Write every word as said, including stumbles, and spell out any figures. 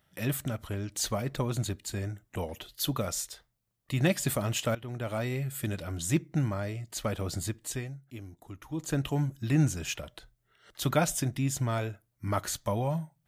elften April zweitausendsiebzehn dort zu Gast. Die nächste Veranstaltung der Reihe findet am siebten Mai zweitausendsiebzehn im Kulturzentrum Linse statt. Zu Gast sind diesmal Max Bauer